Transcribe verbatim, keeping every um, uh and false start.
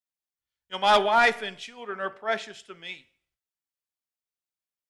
You know, my wife and children are precious to me.